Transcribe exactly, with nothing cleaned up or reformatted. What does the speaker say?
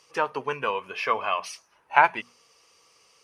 out the window of the show house, happy.